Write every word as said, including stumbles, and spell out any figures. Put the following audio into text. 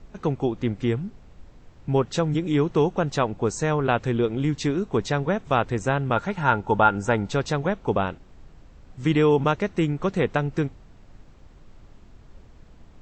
Các công cụ tìm kiếm. Một trong những yếu tố quan trọng của ét e o là thời lượng lưu trữ của trang web và thời gian mà khách hàng của bạn dành cho trang web của bạn. Video marketing có thể tăng tương